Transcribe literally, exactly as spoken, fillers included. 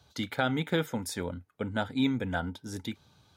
Die Carmichael-Funktion und nach ihm benannt sind die